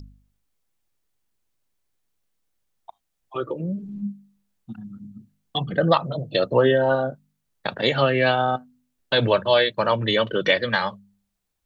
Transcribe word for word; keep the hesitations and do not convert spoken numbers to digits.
Tôi cũng ừ, không phải thất vọng đâu, kiểu tôi ờ, cảm thấy hơi ờ, hơi buồn thôi. Còn ông thì ông thử kể xem nào.